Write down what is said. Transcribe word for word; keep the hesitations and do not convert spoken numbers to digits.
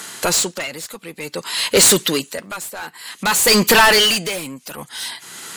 su Periscope, ripeto, e su Twitter, basta, basta entrare lì dentro.